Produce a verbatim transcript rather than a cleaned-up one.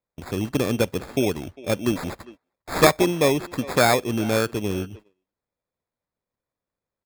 So he's going to end up with forty, at least. Second most to Trout in the American League.